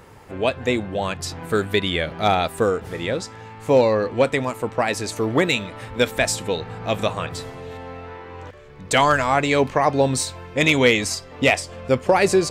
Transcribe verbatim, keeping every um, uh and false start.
what they want for video, uh, for videos, for what they want for prizes for winning the Festival of the Hunt. Darn audio problems. Anyways, yes, the prizes